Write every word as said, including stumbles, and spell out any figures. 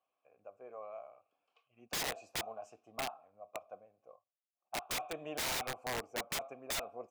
eh, davvero eh, in Italia ci stavo una settimana in un appartamento, a parte Milano forse, a parte Milano forse